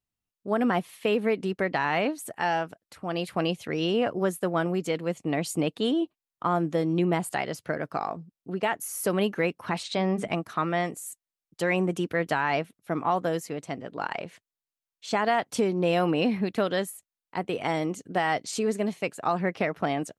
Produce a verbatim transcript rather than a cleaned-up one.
One of my favorite deeper dives of twenty twenty-three was the one we did with Nurse Nikki on the new mastitis protocol. We got so many great questions and comments during the deeper dive from all those who attended live. Shout out to Naomi, who told us at the end that she was going to fix all her care plans